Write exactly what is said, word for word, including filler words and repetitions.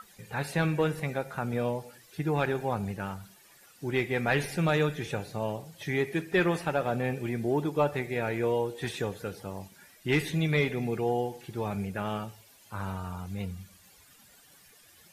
다시 한번 생각하며 기도하려고 합니다. 우리에게 말씀하여 주셔서 주의 뜻대로 살아가는 우리 모두가 되게 하여 주시옵소서. 예수님의 이름으로 기도합니다. 아멘.